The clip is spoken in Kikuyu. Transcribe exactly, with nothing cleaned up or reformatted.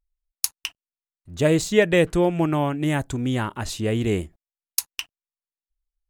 Njai ciendetwo mũno nĩ atumia aciaire.